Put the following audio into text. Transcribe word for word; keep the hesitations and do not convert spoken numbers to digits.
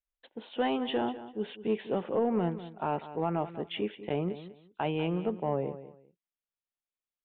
The stranger who speaks of omens, asked one of the chieftains, eyeing the boy.